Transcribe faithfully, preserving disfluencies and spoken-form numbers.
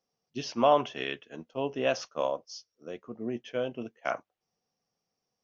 dismounted and told the escorts they could return to the camp.